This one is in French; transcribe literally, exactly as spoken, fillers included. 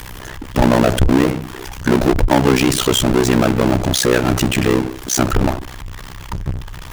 Pendant la tournée, le groupe enregistre son deuxième album en concert intitulé simplement.